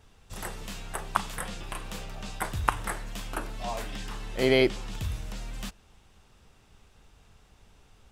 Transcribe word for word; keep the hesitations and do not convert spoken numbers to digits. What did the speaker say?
eight eight.